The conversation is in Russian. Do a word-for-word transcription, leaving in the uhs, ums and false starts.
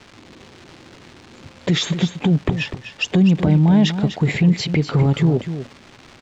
Ты что-то тупишь. Что не поймаешь, какой фильм тебе говорю?